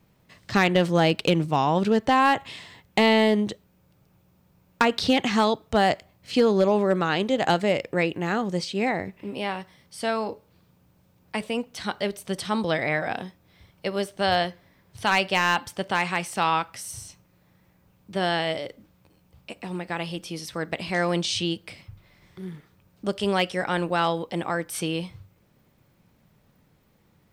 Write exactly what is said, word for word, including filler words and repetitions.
kind of like involved with that. And I can't help but feel a little reminded of it right now this year. Yeah. So I think t- it's the Tumblr era. It was the thigh gaps, the thigh high socks, the, oh my God, I hate to use this word, but heroin chic, mm. looking like you're unwell and artsy.